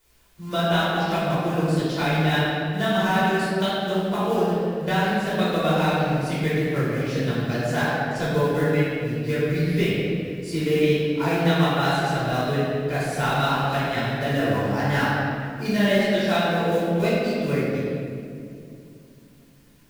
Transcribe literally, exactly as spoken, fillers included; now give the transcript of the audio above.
Matapos siyang makulong sa China ng halos tatlong taon dahil sa pagbabahagi ng secret information ng bansa sa government media briefing. Si Lei ay namapasa sa Melbourne kasama ang kanyang dalawang anak. Inaresto siya noong twenty twenty.